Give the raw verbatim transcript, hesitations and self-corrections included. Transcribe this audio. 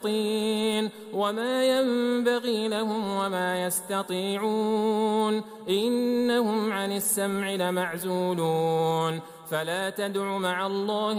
وما ينبغي لهم وما يستطيعون إنهم عن السمع لمعزولون فلا تدع مع الله